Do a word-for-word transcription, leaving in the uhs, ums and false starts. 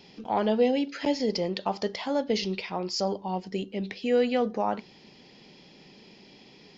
Honorary President of the Television Council of the Imperial Broadcasting